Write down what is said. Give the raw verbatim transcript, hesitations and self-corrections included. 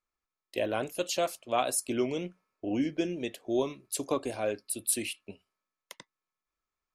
Der Landwirtschaft war es gelungen, Rüben mit hohem Zuckergehalt zu züchten.